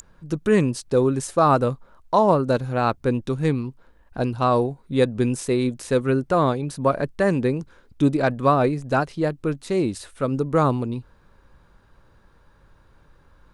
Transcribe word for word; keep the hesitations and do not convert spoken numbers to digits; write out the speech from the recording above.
The prince told his father all that had happened to him and how he had been saved several times by attending to the advice that he had purchased from the Brahmani.